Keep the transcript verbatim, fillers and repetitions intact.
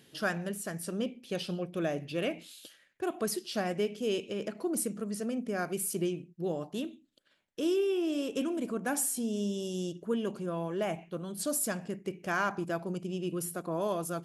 Cioè, nel senso, a me piace molto leggere, però poi succede che eh, è come se improvvisamente avessi dei vuoti e, e non mi ricordassi quello che ho letto. Non so se anche a te capita, come ti vivi questa cosa.